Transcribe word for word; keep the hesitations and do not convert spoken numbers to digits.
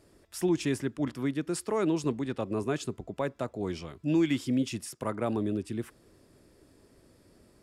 В случае, если пульт выйдет из строя, нужно будет однозначно покупать такой же. Ну или химичить с программами на телефоне.